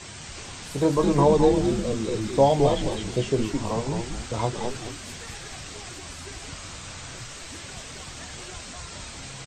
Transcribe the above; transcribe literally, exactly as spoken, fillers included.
فكرة برضه ان هو دايما الطعم عشان ينتشر الحرارة ده حاجة